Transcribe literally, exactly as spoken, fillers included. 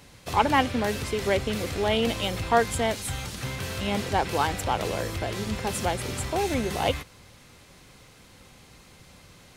Automatic emergency braking with lane and park sense, and that blind spot alert, but you can customize these however you like.